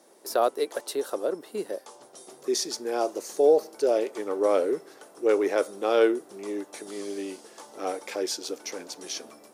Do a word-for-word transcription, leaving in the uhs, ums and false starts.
साथ एक अच्छी खबर भी है। This is now the fourth day in a row where we have no new community uh, cases of transmission.